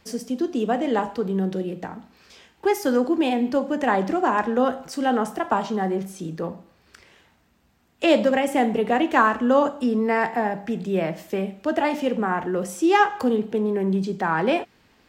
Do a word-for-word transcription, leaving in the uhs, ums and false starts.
sostitutiva dell'atto di notorietà. Questo documento potrai trovarlo sulla nostra pagina del sito e dovrai sempre caricarlo in eh, P D F. Potrai firmarlo sia con il pennino in digitale